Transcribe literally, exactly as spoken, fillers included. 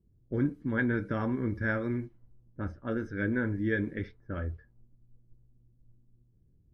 Und, meine Damen und Herren, das alles rendern wir in Echtzeit.